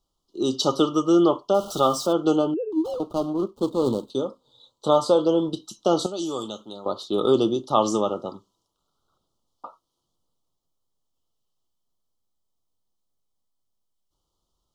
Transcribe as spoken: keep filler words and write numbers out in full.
e, çatırdadığı nokta transfer dönemlerinde Okan Buruk kötü oynatıyor. Transfer dönemi bittikten sonra iyi oynatmaya başlıyor. Öyle bir tarzı var adam.